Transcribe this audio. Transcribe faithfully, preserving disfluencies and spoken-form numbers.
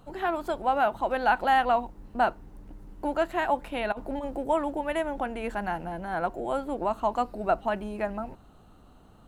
กูแค่รู้สึกว่าแบบเขาเป็นรักแรกแล้วแบบกูก็แค่โอเคแล้วกูมึงกูก็รู้กูไม่ได้เป็นคนดีขนาดนั้นอ่ะแล้วกูก็รู้สึกว่าเขากับกูแบบพอดีกันมาก